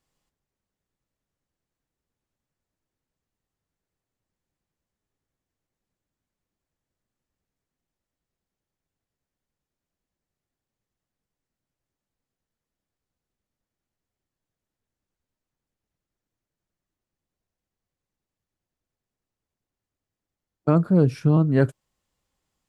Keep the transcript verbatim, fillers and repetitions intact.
Kanka şu an